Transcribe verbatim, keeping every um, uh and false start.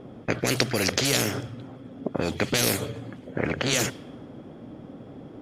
¿A cuánto por el Kia? ¿O qué pedo? El Kia.